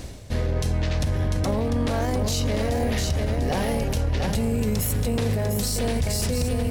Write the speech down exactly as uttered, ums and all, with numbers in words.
On my chair, like, do you think I'm sexy?